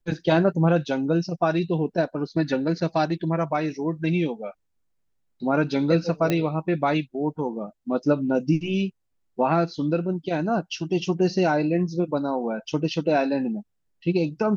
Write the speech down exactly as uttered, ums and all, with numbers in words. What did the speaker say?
फिर क्या है ना, तुम्हारा जंगल सफारी तो होता है, पर उसमें जंगल सफारी तुम्हारा बाई रोड नहीं होगा। तुम्हारा जंगल कैसे होगा? सफारी वहां पे बाई बोट होगा, मतलब नदी। वहां सुंदरबन क्या है ना, छोटे छोटे से आइलैंड्स में बना हुआ है, छोटे छोटे आइलैंड में। ठीक है, एकदम